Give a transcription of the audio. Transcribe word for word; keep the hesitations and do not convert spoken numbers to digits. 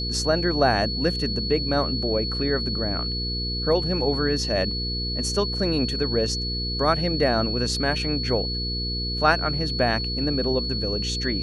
The slender lad lifted the big mountain boy clear of the ground, hurled him over his head, and still clinging to the wrist, brought him down with a smashing jolt, flat on his back in the middle of the village street.